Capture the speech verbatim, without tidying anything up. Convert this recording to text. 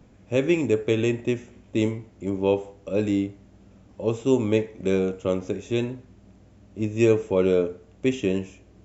having the palliative team involved early also make the transition easier for the patients